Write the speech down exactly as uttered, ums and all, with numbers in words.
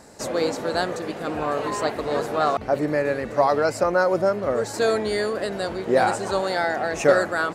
Ways for them to become more recyclable as well. Have you made any progress on that with them? Or? We're so new in that we yeah. this is only our, our sure. third round.